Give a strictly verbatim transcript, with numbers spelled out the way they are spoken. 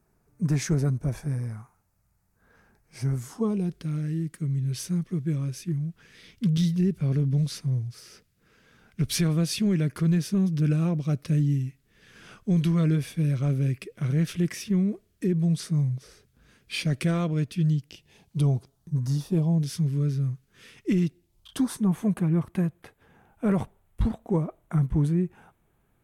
Des choses à ne pas faire. Je vois la taille comme une simple opération guidée par le bon sens. L'observation et la connaissance de l'arbre à tailler. On doit le faire avec réflexion et bon sens. Chaque arbre est unique, donc différent de son voisin. Et tous n'en font qu'à leur tête. Alors pourquoi imposer